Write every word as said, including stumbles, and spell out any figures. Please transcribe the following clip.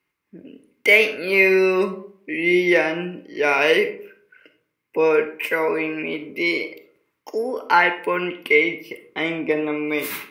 Thank you, Rian Giải, for showing me the cool iPhone case I'm gonna make.